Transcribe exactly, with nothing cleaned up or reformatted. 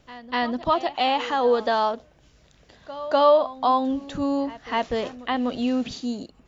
and Port Air would go on to have a M U P.